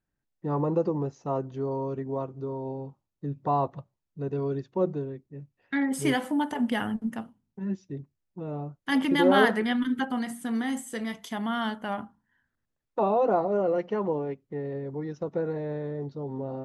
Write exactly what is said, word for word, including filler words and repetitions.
Mi ha mandato un messaggio riguardo il Papa. Le devo rispondere perché... Eh sì, la fumata bianca. Eh sì, ora, Anche mia madre sicuramente... mi ha mandato un S M S, mi ha chiamata. No, ora, ora la chiamo perché voglio sapere, insomma,